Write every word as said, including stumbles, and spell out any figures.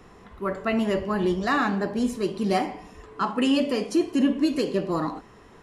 Cut பண்ணி வைப்போம் இல்லைங்களா, அந்த பீஸ் வைக்கல, அப்படியே தைச்சு திருப்பி தைக்க போகிறோம்.